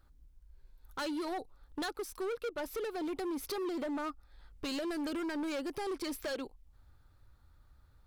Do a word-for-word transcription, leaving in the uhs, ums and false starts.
అయ్యో, నాకు స్కూల్కి బస్సులో వెళ్ళటం ఇష్టం లేదమ్మా. పిల్లలందరూ నన్ను ఎగతాళి చేస్తారు.